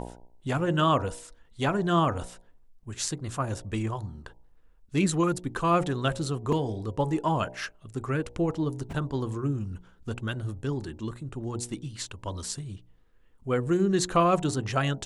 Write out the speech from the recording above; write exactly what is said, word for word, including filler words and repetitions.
Yarinareth, Yarinareth, which signifieth beyond. These words be carved in letters of gold upon the arch of the great portal of the temple of Rune that men have builded, looking towards the east upon the sea, where Rune is carved as a giant